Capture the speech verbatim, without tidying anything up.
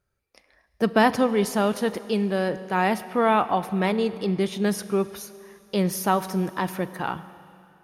The battle resulted in the diaspora of many indigenous groups in southern Africa.